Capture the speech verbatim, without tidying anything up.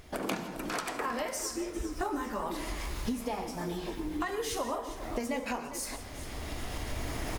Alice? Oh my God. He's dead, Mummy. Are you sure? There's no pulse.